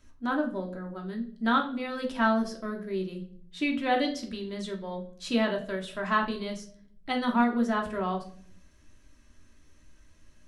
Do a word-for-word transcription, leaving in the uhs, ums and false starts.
Not a vulgar woman, not merely callous or greedy. She dreaded to be miserable. She had a thirst for happiness, and the heart was, after all,